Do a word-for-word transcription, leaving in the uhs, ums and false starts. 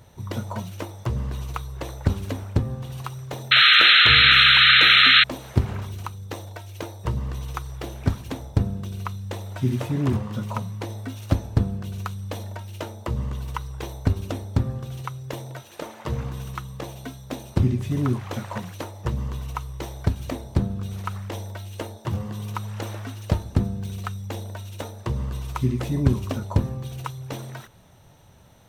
nokta com. kirifil nokta com. kirifil nokta com. kirifil nokta com.